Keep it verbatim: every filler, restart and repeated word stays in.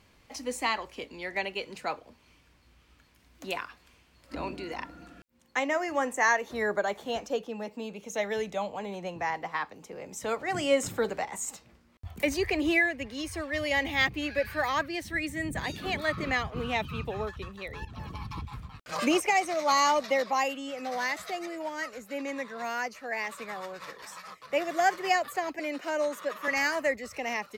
to the saddle kitten, you're gonna get in trouble. Yeah, don't do that. I know he wants out of here, but I can't take him with me because I really don't want anything bad to happen to him. So it really is for the best. As you can hear, the geese are really unhappy, but for obvious reasons, I can't let them out when we have people working here either. These guys are loud, they're bitey, and the last thing we want is them in the garage harassing our workers. They would love to be out stomping in puddles, but for now, they're just gonna have to